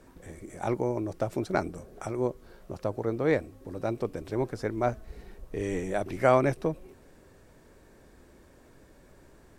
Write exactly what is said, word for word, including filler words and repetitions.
eh, algo no está funcionando, algo no está ocurriendo bien. Por lo tanto, tendremos que ser más eh, aplicados en esto.